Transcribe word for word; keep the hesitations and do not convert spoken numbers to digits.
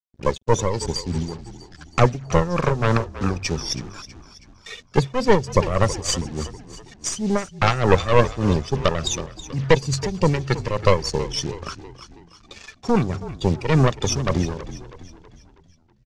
la esposa de Cecilio, al dictador romano Lucio Sila. Después de desterrar a Cecilio, Sila ha alojado a Junia en su palacio y persistentemente trata de seducirla. Junia, quien cree muerto su marido,